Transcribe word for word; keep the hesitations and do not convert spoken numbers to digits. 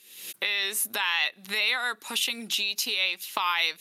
is that they are pushing G T A five